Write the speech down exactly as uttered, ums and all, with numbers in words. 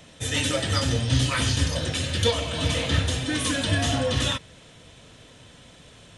Seems like I'm a master.